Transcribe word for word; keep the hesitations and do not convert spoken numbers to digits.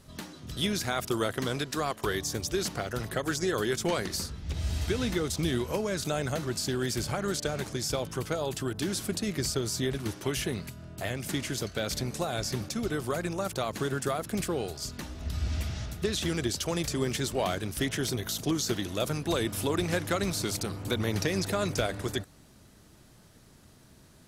Use half the recommended drop rate since this pattern covers the area twice. Billy Goat's new O S nine hundred series is hydrostatically self-propelled to reduce fatigue associated with pushing and features a best-in-class intuitive right and left operator drive controls. This unit is twenty-two inches wide and features an exclusive eleven blade floating head cutting system that maintains contact with the